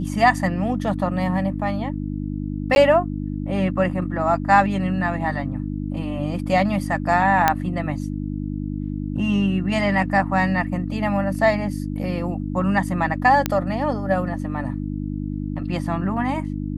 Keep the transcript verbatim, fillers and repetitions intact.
y se hacen muchos torneos en España, pero, eh, por ejemplo, acá vienen una vez al año. Eh, este año es acá a fin de mes. Y vienen acá, juegan en Argentina, en Buenos Aires, eh, por una semana. Cada torneo dura una semana. Empieza un lunes